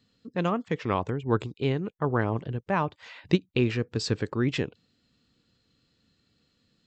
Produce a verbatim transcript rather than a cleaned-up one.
and nonfiction authors working in, around, and about the Asia-Pacific region.